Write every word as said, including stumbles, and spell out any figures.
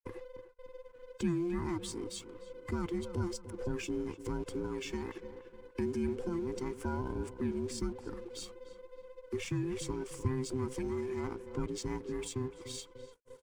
During your absence, God has blessed the portion that fell to my share, and the employment I follow of breeding silkworms. Assure yourself there is nothing I have but is at your service.